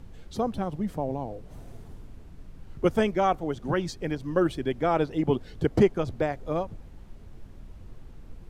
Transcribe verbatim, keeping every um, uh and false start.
Sometimes we fall off. But thank God for his grace and his mercy that God is able to pick us back up.